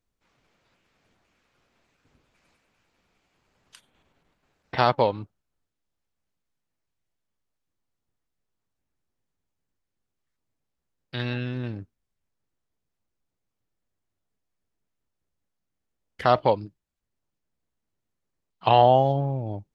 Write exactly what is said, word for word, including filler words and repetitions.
ครับผมอืมครับผมอ๋อ